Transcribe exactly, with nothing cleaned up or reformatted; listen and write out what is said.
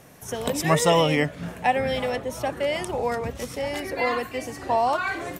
cylinder. It's Marcelo here. I don't really know what this stuff is or what this is or what this is called.